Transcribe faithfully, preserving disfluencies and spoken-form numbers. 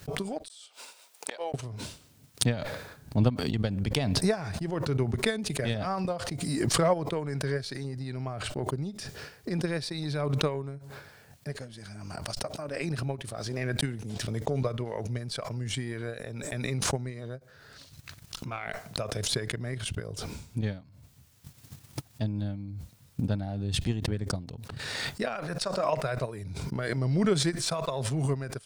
op de rots ja. boven. Ja, want dan, je bent bekend. Ja, je wordt erdoor bekend, je krijgt ja. aandacht. Je, vrouwen tonen interesse in je die je normaal gesproken niet interesse in je zouden tonen. En dan kan je zeggen, nou, maar was dat nou de enige motivatie? Nee, natuurlijk niet. Want ik kon daardoor ook mensen amuseren en, en informeren. Maar dat heeft zeker meegespeeld. Ja. En um, daarna de spirituele kant op. Ja, het zat er altijd al in. Maar mijn moeder zit, zat al vroeger met de